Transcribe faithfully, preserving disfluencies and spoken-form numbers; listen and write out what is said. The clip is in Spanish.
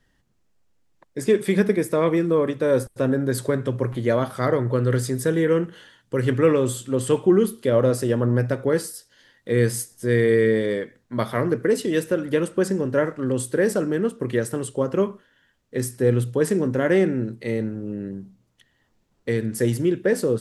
Es que fíjate que estaba viendo ahorita están en descuento porque ya bajaron. Cuando recién salieron, por ejemplo, los, los Oculus, que ahora se llaman MetaQuest, este, bajaron de precio. Ya está, ya los puedes encontrar los tres al menos, porque ya están los cuatro. Este, los puedes encontrar en, en, en seis mil pesos.